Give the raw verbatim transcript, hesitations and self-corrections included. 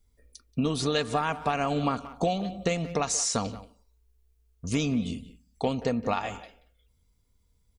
nos levar para uma contemplação. Vinde, contemplai.